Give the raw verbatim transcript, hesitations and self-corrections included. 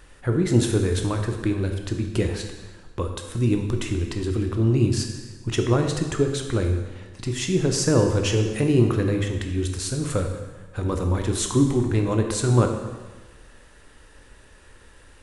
Her reasons for this might have been left to be guessed, but for the importunities of a little niece, which obliged her to explain that if she herself had shown any inclination to use the sofa, her mother might have scrupled being on it so much.